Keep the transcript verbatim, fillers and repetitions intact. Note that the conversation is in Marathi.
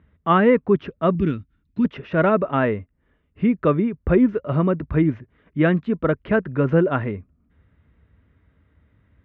आये कुछ अब्र कुछ शराब आये ही कवी फैज अहमद फैज यांची प्रख्यात गझल आहे.